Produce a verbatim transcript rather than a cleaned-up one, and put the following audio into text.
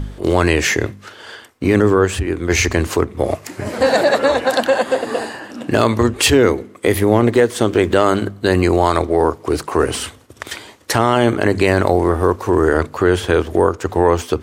one issue. University of Michigan football. Number two, if you want to get something done, then you want to work with Chris. Time and again over her career, Chris has worked across the